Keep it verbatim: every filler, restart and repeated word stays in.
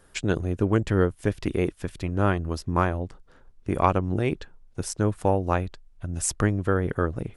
Fortunately, the winter of fifty-eight fifty-nine was mild, the autumn late, the snowfall light, and the spring very early.